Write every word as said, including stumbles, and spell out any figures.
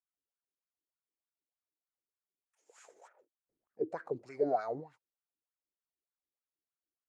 Está complicada, agua.